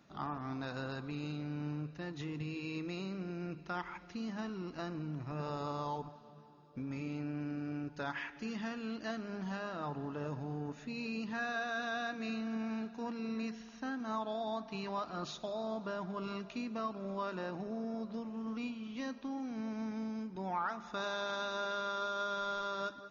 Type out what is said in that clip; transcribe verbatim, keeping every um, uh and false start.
أعناب تجري من تحتها الأنهار من تحتها الأنهار له فيها من كل الثمرات وأصابه الكبر وله ذرية ضعفاء